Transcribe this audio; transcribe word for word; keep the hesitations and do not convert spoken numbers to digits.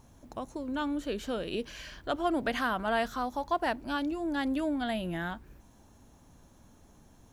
ก็คือนั่งเฉยๆแล้วพอหนูไปถามอะไรเขาเขาก็แบบงานยุ่งงานยุ่งอะไรอย่างเงี้ย